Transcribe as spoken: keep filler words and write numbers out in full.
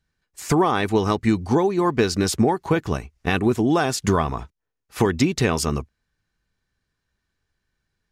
Thrive will help you grow your business more quickly and with less drama. For details on the